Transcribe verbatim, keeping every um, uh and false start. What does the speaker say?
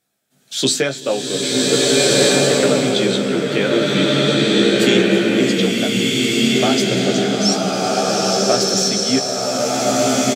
Sucesso da autoajuda é que ela me diz o que eu quero ouvir. Que este é o caminho. Basta fazer assim. Basta seguir